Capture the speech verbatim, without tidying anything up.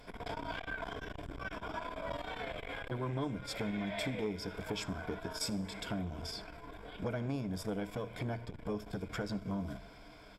There were moments during my two days at the fish market that seemed timeless. What I mean is that I felt connected both to the present moment